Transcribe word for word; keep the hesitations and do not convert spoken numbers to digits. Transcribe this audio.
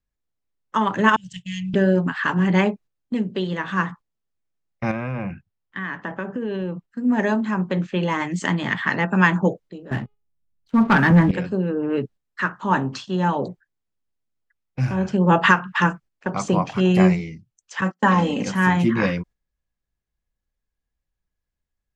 ออกลาออกจากงานเดิมอะค่ะมาได้หนึ่งปีแล้วค่ะอ่าอ่าแต่ก็คือเพิ่งมาเริ่มทำเป็นฟรีแลนซ์อันเนี้ยค่ะได้ประมาณหกเดือนช่วงก่อนหน้านั้นเดือนก็คือพักผ่อนเที่ยวอ่ก็ถือาว่าพักพักกับพักสิ่งที่ผ่อนพักใจชักใจเออกับใช่ค่ะ สิ่งที่เหนื่อย